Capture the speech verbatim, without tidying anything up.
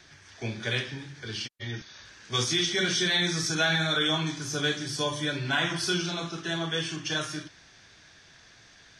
конкретни решения. Във всички разширени заседания на районните съвети в София най-обсъжданата тема беше участието